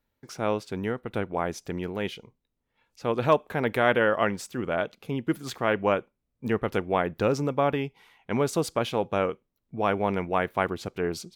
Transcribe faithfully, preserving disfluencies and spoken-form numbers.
cells to neuropeptide-wide stimulation. So to help kind of guide our audience through that, can you briefly describe what neuropeptide Y does in the body, and what's so special about Y one and Y five receptors